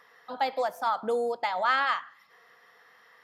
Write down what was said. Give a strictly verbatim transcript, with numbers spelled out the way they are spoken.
ลองไปตรวจสอบดูแต่ว่า